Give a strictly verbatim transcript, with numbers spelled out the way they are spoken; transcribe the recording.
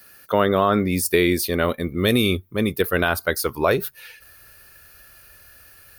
going on these days, you know, in many, many different aspects of life.